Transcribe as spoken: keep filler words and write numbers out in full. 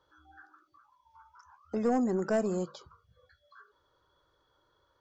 люмен гореть